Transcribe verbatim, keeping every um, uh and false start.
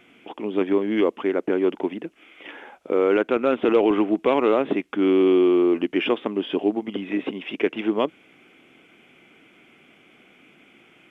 que nous avions eu après la période Covid. Euh, la tendance à l'heure où je vous parle, là, c'est que les pêcheurs semblent se remobiliser significativement.